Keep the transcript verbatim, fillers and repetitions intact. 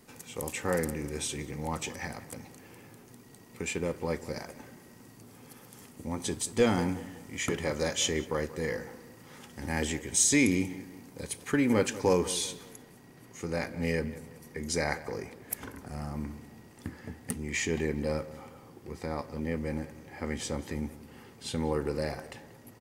So I'll try and do this so you can watch it happen. Push it up like that. Once it's done, you should have that shape right there. And as you can see, that's pretty much close for that nib exactly. Um, and you should end up, without the nib in it, having something similar to that.